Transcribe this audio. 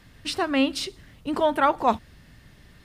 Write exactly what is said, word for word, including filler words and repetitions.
justamente encontrar o corpo.